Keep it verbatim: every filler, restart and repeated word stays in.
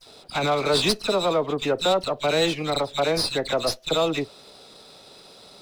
En el registre de la propietat apareix una referència cadastral diferent.